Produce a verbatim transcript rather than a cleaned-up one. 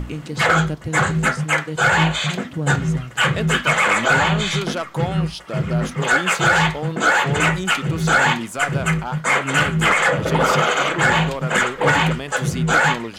em que a sua carteira profissional deve estar atualizada. Entretanto, o melange já consta das províncias onde foi institucionalizada a Armed, agência produtora de medicamentos e tecnologia.